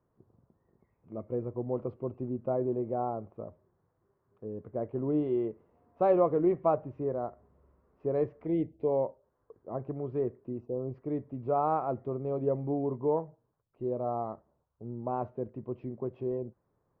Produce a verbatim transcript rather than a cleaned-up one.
l'ha presa con molta sportività ed eleganza, eh, perché anche lui, sai no, che lui infatti si era, si era iscritto, anche Musetti, si erano iscritti già al torneo di Amburgo, che era un master tipo cinquecento.